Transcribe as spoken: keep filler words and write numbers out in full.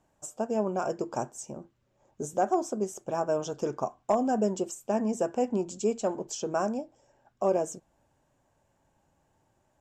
Stawiał na edukację. Zdawał sobie sprawę, że tylko ona będzie w stanie zapewnić dzieciom utrzymanie oraz